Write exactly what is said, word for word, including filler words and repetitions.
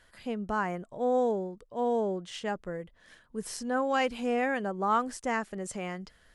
came by an old, old shepherd, with snow-white hair and a long staff in his hand.